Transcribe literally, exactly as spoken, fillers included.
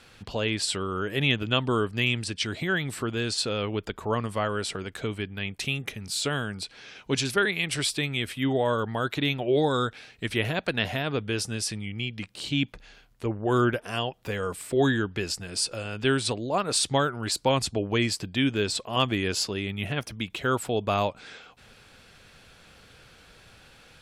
place or any of the number of names that you're hearing for this uh, with the coronavirus or the COVID nineteen concerns, which is very interesting if you are marketing or if you happen to have a business and you need to keep the word out there for your business. Uh, there's a lot of smart and responsible ways to do this, obviously, and you have to be careful about